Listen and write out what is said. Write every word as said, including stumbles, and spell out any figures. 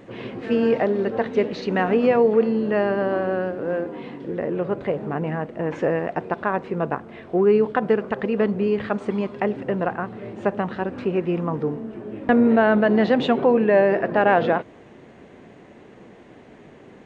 في التغطية الاجتماعية والغطريت معناها التقاعد فيما بعد، ويقدر تقريبا ب خمسمائة ألف امرأة ستنخرط في هذه المنظومة. ما نجمش نقول تراجع.